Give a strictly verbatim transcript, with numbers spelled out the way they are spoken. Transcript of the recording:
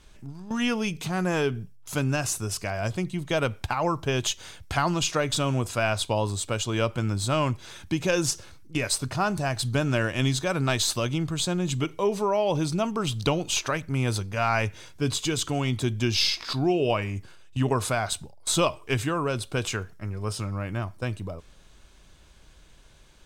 really kind of finesse this guy. I think you've got to power pitch, pound the strike zone with fastballs, especially up in the zone, because yes, the contact's been there, and he's got a nice slugging percentage, but overall, his numbers don't strike me as a guy that's just going to destroy your fastball. So, if you're a Reds pitcher, and you're listening right now, thank you, by the way.